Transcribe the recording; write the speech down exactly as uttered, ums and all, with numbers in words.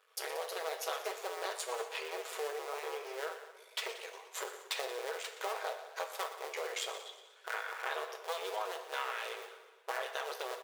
And he went to the Red Sox. If the Mets want to pay him forty million dollars a year, take him for ten years. Go ahead, have fun, enjoy yourselves. I don't. Well, he wanted nine, right? That was the